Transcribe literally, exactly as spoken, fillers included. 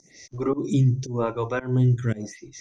grew into a government crisis.